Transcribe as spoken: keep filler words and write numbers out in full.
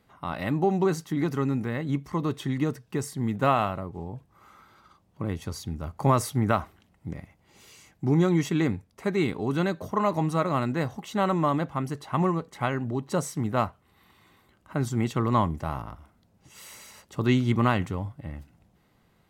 아, M본부에서 즐겨 들었는데 이 프로도 즐겨 듣겠습니다. 라고 보내주셨습니다. 고맙습니다. 네. 무명유실님, 테디, 오전에 코로나 검사하러 가는데 혹시나 하는 마음에 밤새 잠을 잘 못 잤습니다. 한숨이 절로 나옵니다. 저도 이 기분 알죠. 예.